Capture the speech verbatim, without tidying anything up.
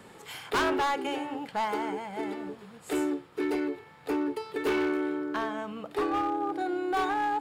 I'm back in class. I'm old enough